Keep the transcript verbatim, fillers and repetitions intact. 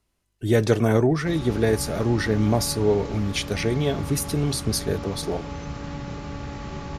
Ядерное оружие является оружием массового уничтожения в истинном смысле этого слова.